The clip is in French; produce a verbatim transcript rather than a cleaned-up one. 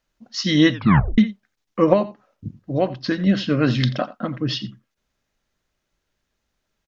Si et Europe pour obtenir ce résultat impossible.